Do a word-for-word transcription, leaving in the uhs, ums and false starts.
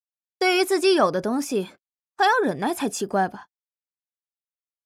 对于自己有的东西，还要忍耐才奇怪吧。